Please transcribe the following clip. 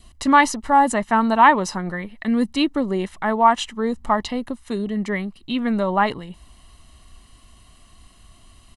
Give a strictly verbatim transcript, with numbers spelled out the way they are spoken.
To my surprise, I found that I was hungry, and with deep relief I watched Ruth partake of food and drink, even though lightly.